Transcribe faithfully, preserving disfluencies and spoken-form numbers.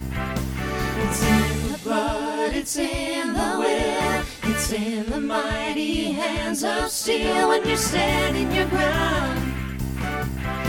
It's in the blood, it's in the will, it's in the mighty hands of steel when you stand in your ground.